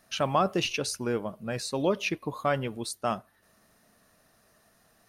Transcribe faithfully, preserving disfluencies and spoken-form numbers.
Наша мати щаслива, найсолодші кохані вуста